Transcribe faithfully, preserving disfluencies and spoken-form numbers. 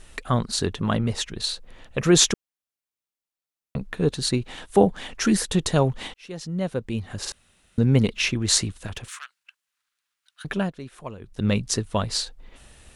answered my mistress, had restored courtesy, for, truth to tell, she has never been herself the minute she received that affront. I gladly followed the maid's advice.